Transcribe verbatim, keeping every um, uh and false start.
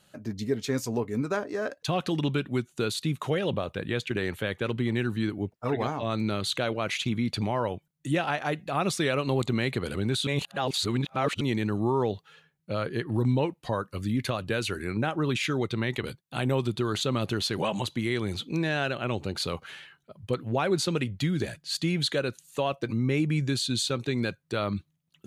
Did you get a chance to look into that yet? Talked a little bit with uh, Steve Quayle about that yesterday. In fact, that'll be an interview that we'll put oh, wow. on uh, Skywatch T V tomorrow. Yeah, I, I honestly, I don't know what to make of it. I mean, this is also in a rural, uh, remote part of the Utah desert, and I'm not really sure what to make of it. I know that there are some out there who say, well, it must be aliens. Nah, I don't, I don't think so. But why would somebody do that? Steve's got a thought that maybe this is something that um,